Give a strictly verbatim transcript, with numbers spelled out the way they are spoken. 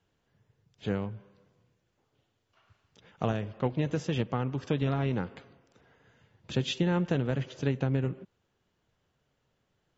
Že jo? Ale koukněte se, že Pán Bůh to dělá jinak. Přečti nám ten verš, který tam je